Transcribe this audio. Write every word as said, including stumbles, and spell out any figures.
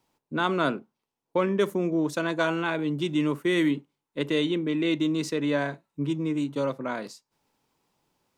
namnal hol ndefu ngu Sénégal naaɓe njiɗi no feewi ete yimɓe leydi Nigeria ngiɗniri jollof rice